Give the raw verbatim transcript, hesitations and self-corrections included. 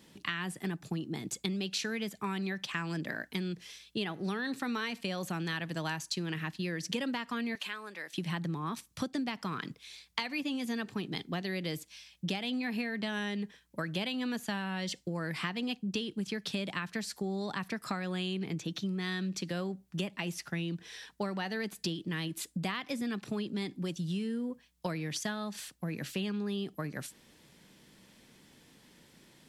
as an appointment and make sure it is on your calendar. And, you know, learn from my fails on that over the last two and a half years. Get them back on your calendar. If you've had them off, put them back on. Everything is an appointment, whether it is getting your hair done or getting a massage or having a date with your kid after school, after Carlane, and taking them to go get ice cream, or whether it's date nights. That is an appointment with you or yourself or your family or your